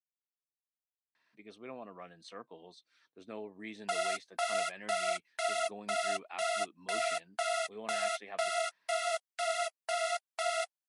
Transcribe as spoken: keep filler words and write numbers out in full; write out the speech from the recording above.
because we don't want to run in circles. There's no reason to waste a ton of energy just going through absolute motion. We want to actually have the